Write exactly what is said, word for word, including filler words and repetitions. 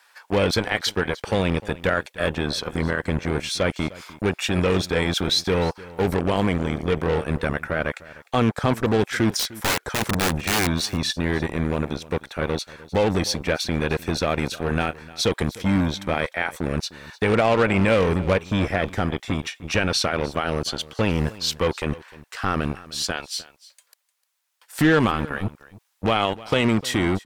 was an expert at pulling at the dark edges of the American Jewish psyche, which in those days was still overwhelmingly liberal and democratic. Uncomfortable truths for comfortable Jews, he sneered in one of his book titles, boldly suggesting that if his audience were not so confused by affluence, they would already know what he had come to teach. Genocidal violence is plain spoken common sense. Fear-mongering, while claiming to,